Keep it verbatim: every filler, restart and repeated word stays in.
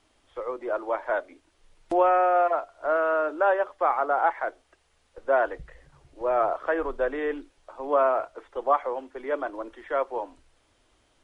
السعودي الوهابي. ولا يخفى على أحد ذلك، وخير دليل هو افتضاحهم في اليمن وانكشافهم